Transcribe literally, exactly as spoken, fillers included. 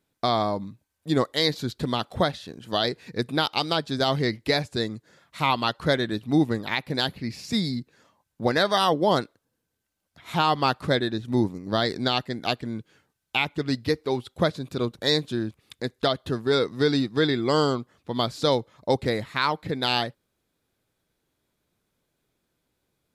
um, you know, answers to my questions, right? It's not, I'm not just out here guessing how my credit is moving. I can actually see whenever I want how my credit is moving, right? Now I can, I can actively get those questions to those answers and start to really, really, really learn for myself, okay, how can I